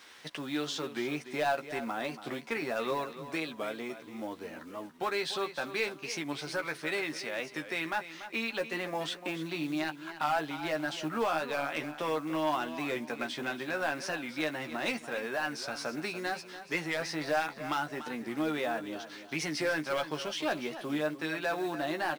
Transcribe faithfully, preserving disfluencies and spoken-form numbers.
estudioso de este arte, maestro y creador del ballet moderno. Por eso también quisimos hacer referencia a este tema y la tenemos en línea a Liliana Zuluaga en torno al Día Internacional de la Danza. Liliana es maestra de danzas andinas desde hace ya más de treinta y nueve años, licenciada en Trabajo Social y estudiante de la UNA en Arte.